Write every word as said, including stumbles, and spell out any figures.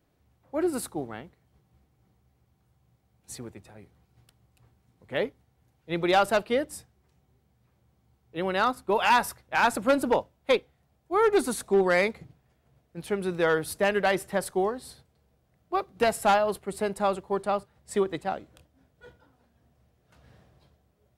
Where does the school rank? Let's see what they tell you. Okay? Anybody else have kids? Anyone else? Go ask. Ask the principal. Hey, where does the school rank in terms of their standardized test scores? What deciles, percentiles, or quartiles? See what they tell you.